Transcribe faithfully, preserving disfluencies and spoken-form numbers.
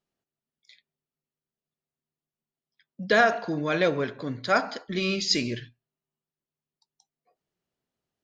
Dak huwa l-ewwel kuntatt li jsir.